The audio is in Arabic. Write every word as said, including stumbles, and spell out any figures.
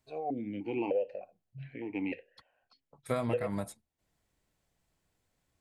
هو من غير لخبطه، حاجه جميله. فاهمك عامة.